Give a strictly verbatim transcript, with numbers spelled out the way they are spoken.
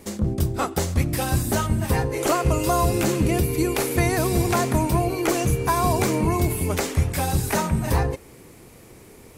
Huh, because I'm happy. Clap along if you feel like a room without a roof. Because I'm happy.